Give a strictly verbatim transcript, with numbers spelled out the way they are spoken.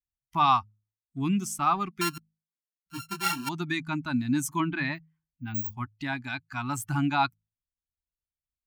ಪಾ ಒಂದು ಸಾವಿರ ಪೇಜ್ ಪುಸ್ತಕ ಓದಬೇಕಂತ ನೆನೆಸ್ಕೊಂಡ್ರೆ ನಂಗೆ ಹೊಟ್ಯಾಗ ಕಲಸ್ದಂಗ ಆಗ್ತ